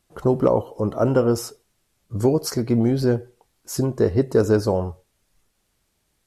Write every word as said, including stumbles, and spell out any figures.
Knoblauch und anderes Wurzelgemüse sind der Hit der Saison.